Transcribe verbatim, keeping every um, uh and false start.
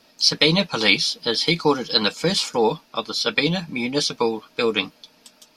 Sabina Police is headquartered in the first floor of the Sabina Municipal Building.